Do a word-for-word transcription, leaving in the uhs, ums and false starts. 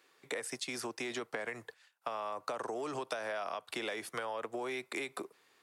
एक ऐसी चीज़ होती है जो पेरेंट का रोल होता है आपकी लाइफ में, और वो एक एक